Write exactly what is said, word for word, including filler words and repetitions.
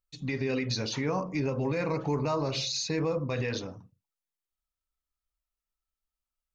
d'idealització i de voler recordar la seva bellesa.